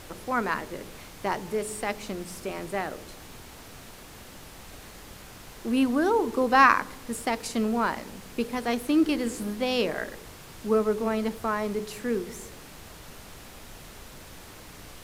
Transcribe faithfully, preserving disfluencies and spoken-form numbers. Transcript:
formatted that this section stands out. We will go back to section one because I think it is there where we're going to find the truth